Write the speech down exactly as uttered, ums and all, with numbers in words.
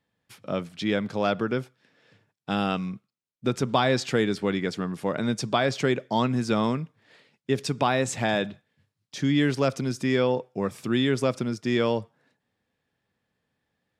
of G M Collaborative. Um, the Tobias trade is what he gets remembered for. And the Tobias trade on his own, if Tobias had two years left in his deal or three years left in his deal,